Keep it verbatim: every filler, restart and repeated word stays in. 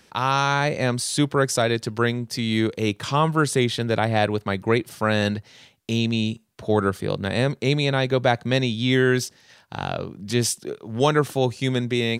I am super excited to bring to you a conversation that I had with my great friend, Amy Porterfield. Now, Amy and I go back many years, uh, just wonderful human being.